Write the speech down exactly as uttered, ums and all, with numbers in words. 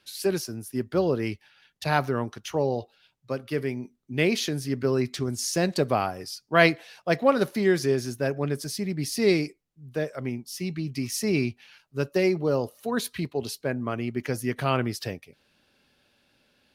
citizens the ability to have their own control, but giving nations the ability to incentivize, right? Like one of the fears is, is that when it's a C D B C, that, I mean, C B D C, that they will force people to spend money because the economy is tanking.